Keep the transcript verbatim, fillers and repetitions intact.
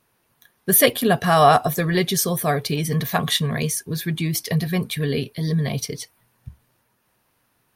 The secular power of the religious authorities and functionaries was reduced and eventually eliminated.